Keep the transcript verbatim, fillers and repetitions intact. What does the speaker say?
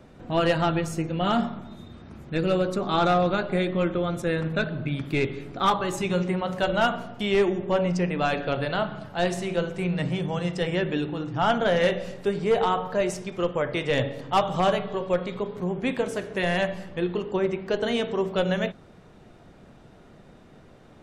और यहाँ भी सिग्मा देख लो बच्चों आ रहा होगा k इक्वल टू वन से n तक बी के। तो आप ऐसी गलती मत करना कि ये ऊपर नीचे डिवाइड कर देना, ऐसी गलती नहीं होनी चाहिए, बिल्कुल ध्यान रहे। तो ये आपका इसकी प्रॉपर्टीज है, आप हर एक प्रॉपर्टी को प्रूव भी कर सकते हैं, बिल्कुल कोई दिक्कत नहीं है प्रूव करने में।